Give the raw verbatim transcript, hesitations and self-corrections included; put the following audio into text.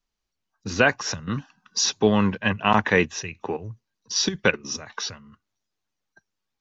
Zaxxon spawned an arcade sequel, Super Zaxxon.